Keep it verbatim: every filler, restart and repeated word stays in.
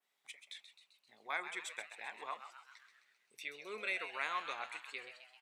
object. Now, why would you expect that? Well, if you illuminate a round object, you get a